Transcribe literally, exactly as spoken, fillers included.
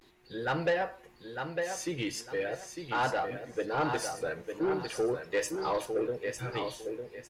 Lambert, Lambert, Sigisbert, Adam übernahm bis zu seinem frühen Tod dessen Ausbildung in Paris.